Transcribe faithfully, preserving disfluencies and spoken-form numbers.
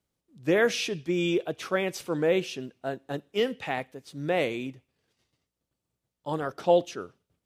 there should be a transformation, an, an impact that's made on our culture